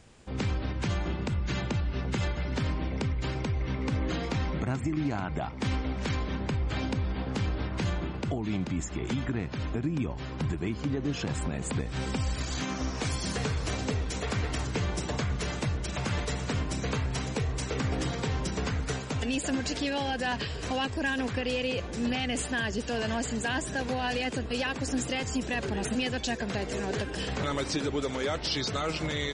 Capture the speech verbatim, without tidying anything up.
Brazilijada. Olimpijske igre Rio dve hiljade šesnaeste. Nisam očekivala da ovako rano u karijeri mene snađe to da nosim zastavu, ali eto, jako sam srećna i prepona sam. Jedva čekam taj trenutak. Nama je cilj da budemo jači i snažni.